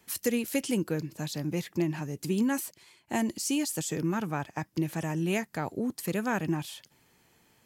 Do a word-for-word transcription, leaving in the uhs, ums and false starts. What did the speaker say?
Aftur í fyllingum þar sem virknin hafði dvínað en síðasta sumar var efni farið að leka út fyrir varirnar.